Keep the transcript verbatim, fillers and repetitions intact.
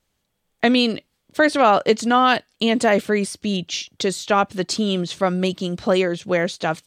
I mean, first of all, it's not anti-free speech to stop the teams from making players wear stuff